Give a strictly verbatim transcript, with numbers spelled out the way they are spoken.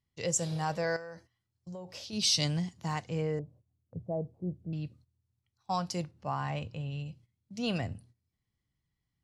is another location that is said to be haunted by a demon.